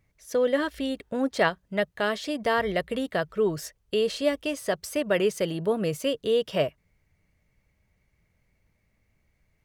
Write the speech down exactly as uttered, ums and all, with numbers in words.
सोलह फीट ऊंचा नक्काशीदार लकड़ी का क्रूस एशिया के सबसे बड़े सलीबों में से एक है।